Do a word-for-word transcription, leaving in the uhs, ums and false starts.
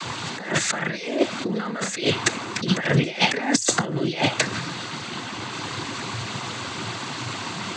Ferrer, un home fet i per viegues, el noiet.